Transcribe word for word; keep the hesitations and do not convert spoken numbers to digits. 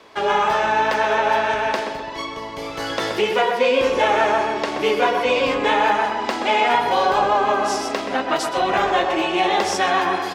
Viva a vida, viva a vida, é a voz da pastoral da criança.